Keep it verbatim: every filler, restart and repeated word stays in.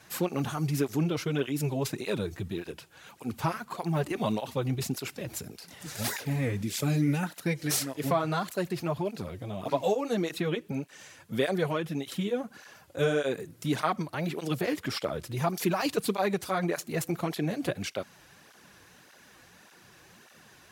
gefunden und haben diese wunderschöne, riesengroße Erde gebildet. Und ein paar kommen halt immer noch, weil die ein bisschen zu spät sind. Okay, die fallen nachträglich noch runter. Die fallen nachträglich noch runter, genau. Aber ohne Meteoriten wären wir heute nicht hier. Äh, die haben eigentlich unsere Welt gestaltet. Die haben vielleicht dazu beigetragen, dass die ersten Kontinente entstanden.